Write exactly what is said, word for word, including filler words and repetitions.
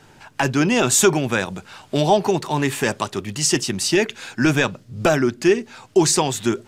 a donné un second verbe. On rencontre en effet à partir du dix-septième siècle le verbe balloter au sens de